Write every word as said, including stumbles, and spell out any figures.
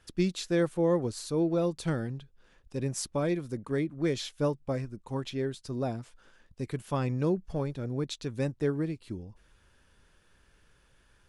Speech, therefore, was so well turned that in spite of the great wish felt by the courtiers to laugh, they could find no point on which to vent their ridicule.